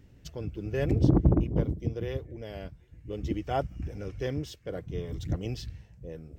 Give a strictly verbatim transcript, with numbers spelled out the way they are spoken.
contundents i per tindre una longevitat en el temps per a que els camins